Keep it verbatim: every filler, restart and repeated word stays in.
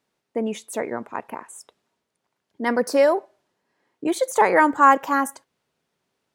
then you should start your own podcast. Number two, you should start your own podcast